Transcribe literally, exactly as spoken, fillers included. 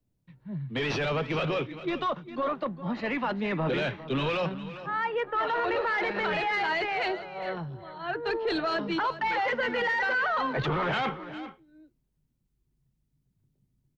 मेरी शराफत की बात बोल। ये तो गौरव तो बहुत शरीफ आदमी है भाभी। तुम बोलो। हाँ ये दोनों हमें मारे पे ले आए थे। मार तो खिलवा दी। पैसे तो दिला दो।